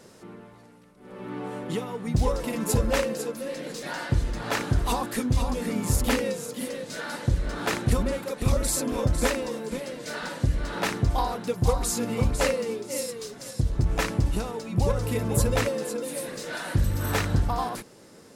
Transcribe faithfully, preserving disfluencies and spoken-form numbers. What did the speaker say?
Yo, we working to live. Our communities give. He'll make a personal bid. Our diversity is. Yo, we working to live.